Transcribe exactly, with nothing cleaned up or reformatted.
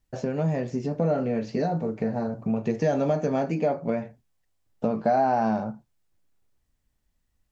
hacer unos ejercicios para la universidad, porque ajá, como estoy estudiando matemática, pues toca,